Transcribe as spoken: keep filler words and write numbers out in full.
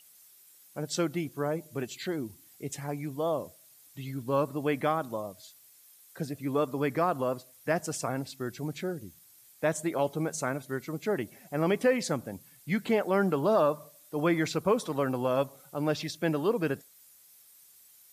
And it's so deep, right? But it's true. It's how you love. Do you love the way God loves? Because if you love the way God loves, that's a sign of spiritual maturity. That's the ultimate sign of spiritual maturity. And let me tell you something. You can't learn to love the way you're supposed to learn to love unless you spend a little bit of